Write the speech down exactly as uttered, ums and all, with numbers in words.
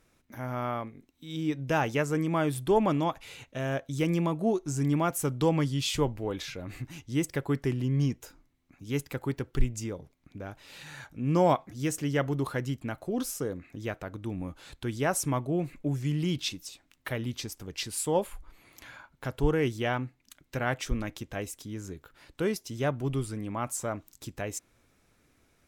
И да, я занимаюсь дома, но э, я не могу заниматься дома еще больше. Есть какой-то лимит, есть какой-то предел, да. Но если я буду ходить на курсы, я так думаю, то я смогу увеличить количество часов, которые я трачу на китайский язык. То есть я буду заниматься китайским.